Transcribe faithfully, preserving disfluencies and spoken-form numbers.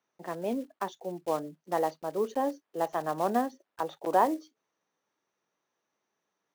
El tancament es compon de les meduses, les anemones, els coralls.